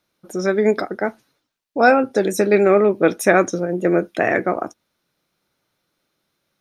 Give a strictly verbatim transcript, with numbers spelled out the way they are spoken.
lüngaga. Vaevalt oli selline olukord seadusandja mõte ja kavatsus.